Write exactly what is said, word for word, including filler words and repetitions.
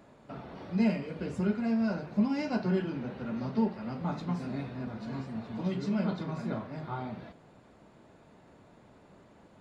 ね、やっぱりそれくらいはこの絵が撮れるんだったら待とうかな。待ちますね。待ちます。この一枚待ちますよ。はい。